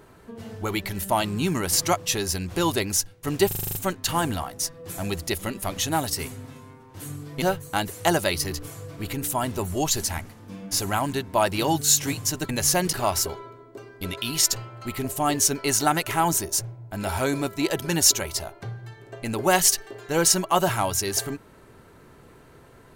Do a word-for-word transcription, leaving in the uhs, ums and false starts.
where we can find numerous structures and buildings from different timelines and with different functionality. In and elevated, we can find the water tank, surrounded by the old streets of the, in the centre castle. In the east, we can find some Islamic houses and the home of the administrator. In the west, there are some other houses from